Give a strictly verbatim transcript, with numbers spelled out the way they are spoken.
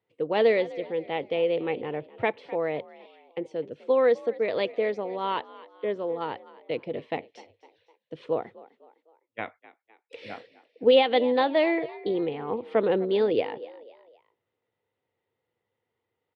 the weather is different that day, they might not have prepped for it, and so the floor is slippery. Like there's a lot, there's a lot that could affect the floor. Yeah. Yeah. We have another email from Amelia.